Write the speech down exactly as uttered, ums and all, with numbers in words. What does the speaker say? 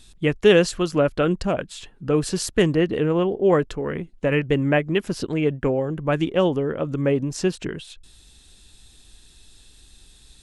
Yet this was left untouched, though suspended in a little oratory that had been magnificently adorned by the elder of the maiden sisters.